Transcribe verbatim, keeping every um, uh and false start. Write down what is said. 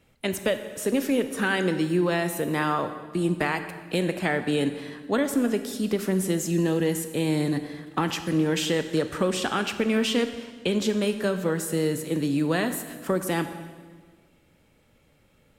And spent significant time in the U S and now being back in the Caribbean. What are some of the key differences you notice in entrepreneurship, the approach to entrepreneurship in Jamaica versus in the U S, for example?